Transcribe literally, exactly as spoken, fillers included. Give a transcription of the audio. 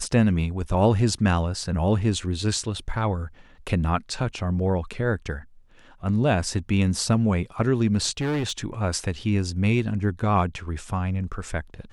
enemy, with all his malice and all his resistless power, cannot touch our moral character, unless it be in some way utterly mysterious to us that he is made under God to refine and perfect it.